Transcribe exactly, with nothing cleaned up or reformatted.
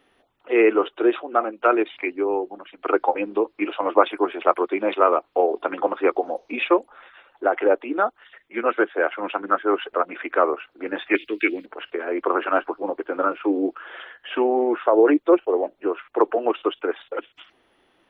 Eh, los tres fundamentales que yo bueno siempre recomiendo, y son los básicos, es la proteína aislada, o también conocida como I S O, la creatina y unos B C A, son unos aminoácidos ramificados. Bien es cierto que bueno pues que hay profesionales pues bueno que tendrán su sus favoritos, pero bueno, yo os propongo estos tres.